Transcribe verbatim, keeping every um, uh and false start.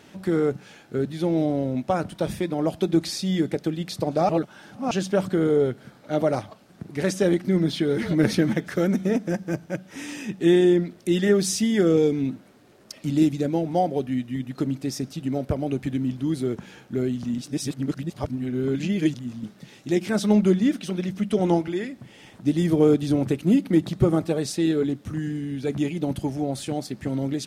que, euh, disons, pas tout à fait dans l'orthodoxie catholique standard. J'espère que... Ah, voilà. Restez avec nous, monsieur, monsieur McConney. et, et il est aussi... Euh, Il est évidemment membre du, du, du comité SETI, du membre permanent depuis deux mille douze. Le, il, il, il, il a écrit un certain nombre de livres qui sont des livres plutôt en anglais, des livres, disons, techniques, mais qui peuvent intéresser les plus aguerris d'entre vous en sciences et puis en anglais.